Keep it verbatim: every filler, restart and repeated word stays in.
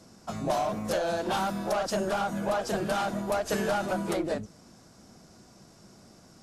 บอกเธอนักว่าฉันรักว่าฉันรักว่าฉันรักและเพียงแต่